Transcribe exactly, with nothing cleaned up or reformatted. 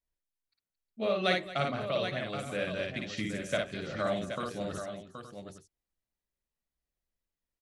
Well, like uh, my fellow panelist said, I think she's accepted her own personal, her own personal